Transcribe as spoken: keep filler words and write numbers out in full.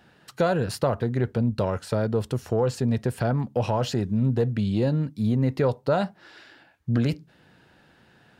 Skar startet gruppen Dark Side of the Force i nittifem og har siden debuten i nittiåtte blitt